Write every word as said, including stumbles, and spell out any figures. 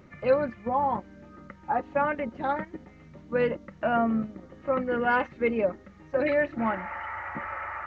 it was wrong. I found a ton with um from the last video. So here's one.